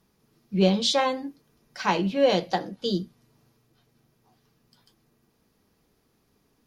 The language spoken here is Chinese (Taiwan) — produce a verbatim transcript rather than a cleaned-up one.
圆山、凯越等地。